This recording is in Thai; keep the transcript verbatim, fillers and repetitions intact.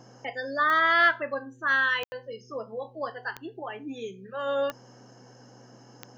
แต่จะลากไปบนทรายสวยๆเพราะว่ากลัวจะจัดที่หัวหินมึง